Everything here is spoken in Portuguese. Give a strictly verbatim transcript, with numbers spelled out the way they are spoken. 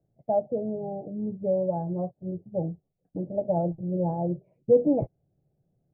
Ela tem o, o museu lá, nossa, muito bom. Muito legal de ir lá. E, e assim,